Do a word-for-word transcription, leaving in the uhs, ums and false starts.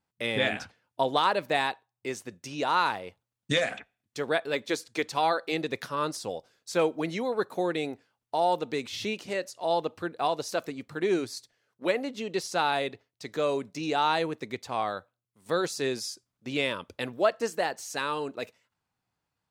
And yeah. a lot of that is the D I. Yeah. Direct, like just guitar into the console. So when you were recording all the big Chic hits, all the all the stuff that you produced, when did you decide to go D I with the guitar versus the amp? And what does that sound like?